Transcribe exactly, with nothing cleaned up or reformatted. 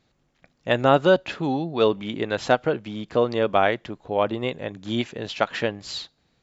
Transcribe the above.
Another two will be in a separate vehicle nearby to coordinate and give instructions